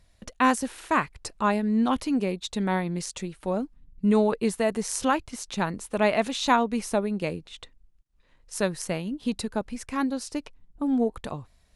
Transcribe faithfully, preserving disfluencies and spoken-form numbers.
But as a fact, I am not engaged to marry Miss Trefoil, nor is there the slightest chance that I ever shall be so engaged." So saying, he took up his candlestick and walked off.